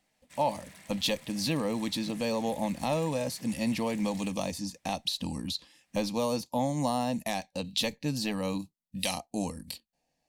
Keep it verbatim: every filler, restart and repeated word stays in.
are Objective Zero, which is available on iOS and Android mobile devices app stores, as well as online at objective zero dot org.